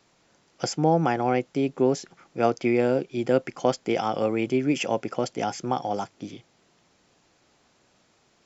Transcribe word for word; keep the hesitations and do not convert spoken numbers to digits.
a small minority grows wealthier either because they are already rich or because they are smart or lucky